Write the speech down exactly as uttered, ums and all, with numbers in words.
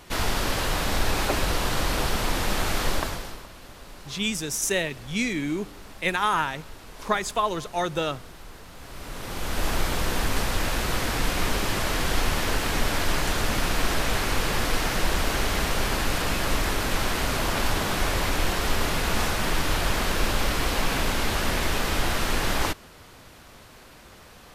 Jesus said, you and I, Christ's followers, are the